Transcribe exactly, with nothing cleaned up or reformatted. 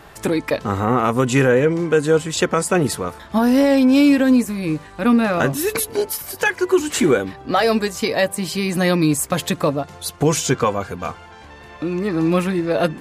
w trójkę. Aha, a wodzirejem będzie oczywiście pan Stanisław. Ojej, nie ironizuj, Romeo. A, tak tylko rzuciłem. Mają być jacyś jej znajomi z Paszczykowa. Z Puszczykowa chyba. Nie wiem, możliwe. A